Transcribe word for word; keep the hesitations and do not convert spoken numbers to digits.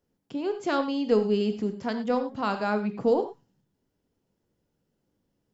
can you tell me the way to Tanjong Pagar Ricoh